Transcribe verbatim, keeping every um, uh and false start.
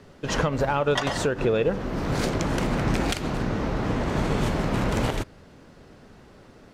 which comes out of the circulator.